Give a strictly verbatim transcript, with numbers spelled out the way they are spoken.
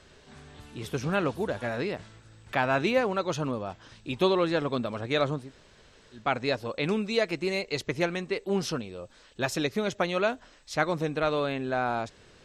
Y esto es una locura cada día. Cada día una cosa nueva. Y todos los días lo contamos. Aquí a las once... El partidazo, en un día que tiene especialmente un sonido. La selección española se ha concentrado en las